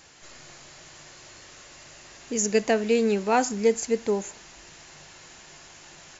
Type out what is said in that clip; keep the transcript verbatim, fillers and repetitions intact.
изготовление ваз для цветов